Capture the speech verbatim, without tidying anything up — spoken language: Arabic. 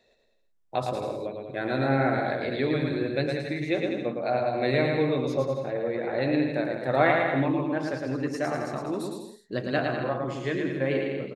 حصل والله. يعني انا اليوم اللي بنزل فيه الجيم ببقى مليان كله نشاط حيويه، يعني انت انت رايح تمرن نفسك لمده ساعه ولا ساعه ونص، لكن لا انا بروح الجيم فايق.